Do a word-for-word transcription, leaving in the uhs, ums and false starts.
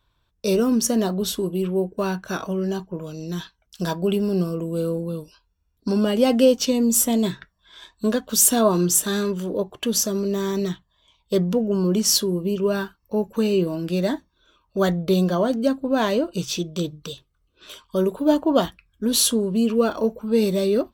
era omusana gusuubirwa okwaka olunaku lwonna nga gulimu n'oluwewowewo. Mu malya g'ekyemisana nga ku ssaawa musanvu okutuusa munaana, ebbugumu lisuubirwa okweyongera wadde nga wajja kubaayo ekiddedde. Olukubakuba lusuubirwa okubeerayo